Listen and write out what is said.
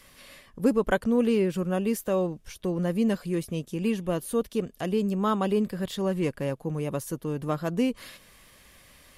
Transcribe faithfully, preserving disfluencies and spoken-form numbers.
Вы папракнулі журналістаў, што ў навінах ёсць нейкія лічбы, адсоткі, але няма маленькага чалавека, якому я вас цытую два гады.